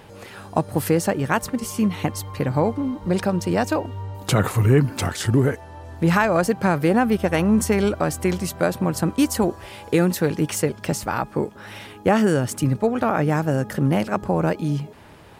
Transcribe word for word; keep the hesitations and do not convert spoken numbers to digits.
og professor i retsmedicin Hans Peter Haugen. Velkommen til jer to. Tak for det. Tak skal du have. Vi har jo også et par venner, vi kan ringe til og stille de spørgsmål, som I to eventuelt ikke selv kan svare på. Jeg hedder Stine Bolter, og jeg har været kriminalreporter i